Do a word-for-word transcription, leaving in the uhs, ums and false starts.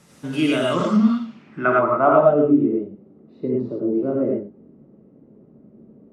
Anguila d'horno la guardava del vi vell, sense gosar vent.